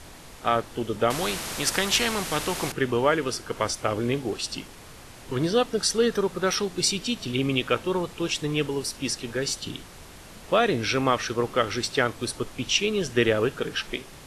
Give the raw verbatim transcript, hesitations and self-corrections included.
А оттуда домой нескончаемым потоком прибывали высокопоставленные гости. Внезапно к Слейтеру подошел посетитель, имени которого точно не было в списке гостей. Парень, сжимавший в руках жестянку из-под печенья с дырявой крышкой.